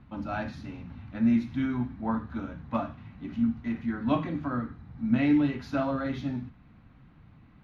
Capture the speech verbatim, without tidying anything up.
ones I've seen, and these do work good. But if you if you're looking for mainly acceleration,